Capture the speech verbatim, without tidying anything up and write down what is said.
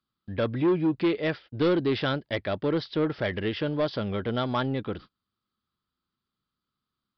W you K F दर देशांत एका परस चड फेडरेशन वा संघटना मान्य करता.